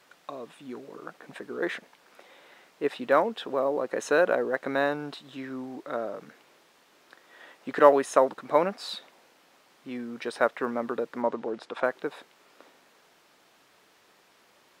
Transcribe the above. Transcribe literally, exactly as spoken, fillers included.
of your configuration. If you don't, well, like I said, I recommend you, um, you could always sell the components. You just have to remember that the motherboard's defective.